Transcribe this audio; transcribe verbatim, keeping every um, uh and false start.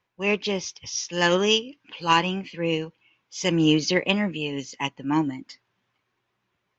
We're just slowly plodding through some user interviews at the moment.